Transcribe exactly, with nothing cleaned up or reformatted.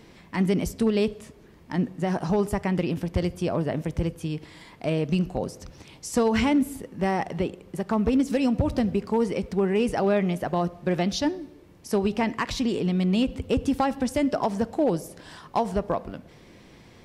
and then it's too late, and the whole secondary infertility or the infertility uh, being caused. So hence, the, the, the campaign is very important because it will raise awareness about prevention, so we can actually eliminate eighty-five percent of the cause of the problem.